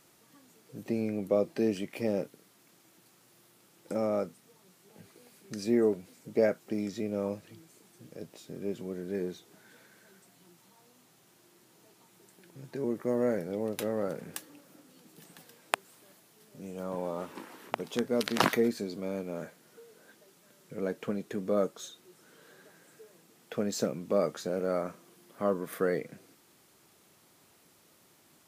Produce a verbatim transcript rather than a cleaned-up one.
The thing about this, you can't uh, zero gap these, you know. It's, it is what it is. But they work alright, they work alright. You know, uh, but check out these cases, man. Uh, they're like twenty-two bucks. twenty something bucks at uh, Harbor Freight.